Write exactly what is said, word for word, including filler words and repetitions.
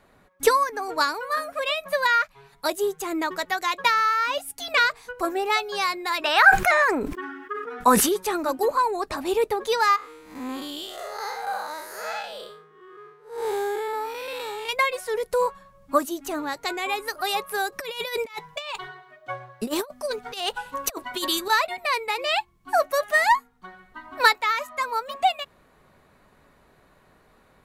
今日のワンワンフレンズはおじいちゃんのことが大好きなポメラニアンのレオくん。おじいちゃんがご飯を食べるときはなりするとおじいちゃんは必ずおやつをくれるんだって。レオくんってちょっぴり悪なんだね。ぷぷぷ。また明日も見てね。